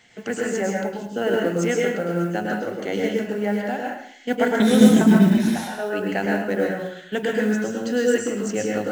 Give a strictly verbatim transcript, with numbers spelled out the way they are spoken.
presenciado un poquito del concierto, pero no tanto porque hay gente muy alta y aparte todos estaban brincando, pero lo que me gustó mucho de ese concierto